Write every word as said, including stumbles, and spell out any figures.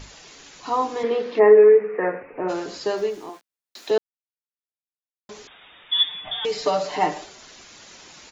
How many calories does a serving of stir fry sauce have?